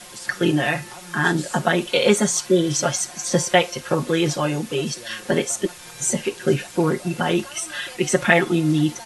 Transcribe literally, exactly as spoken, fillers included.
cleaner and a bike. It is a spray, so I suspect it probably is oil based, but it's specifically for e-bikes because apparently you need